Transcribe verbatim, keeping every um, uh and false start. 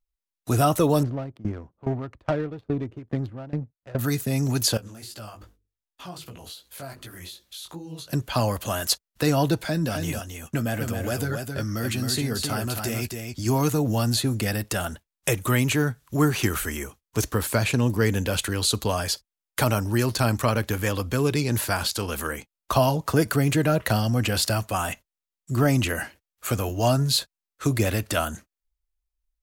Without the ones like you, who work tirelessly to keep things running, everything would suddenly stop. Hospitals, factories, schools, and power plants, they all depend on you. On you. No matter, no the, matter weather, the weather, emergency, emergency, or time, or time of, day, of day, you're the ones who get it done. At Grainger, we're here for you with professional-grade industrial supplies. Count on real-time product availability and fast delivery. Call, click Grainger dot com, or just stop by. Grainger, for the ones who get it done.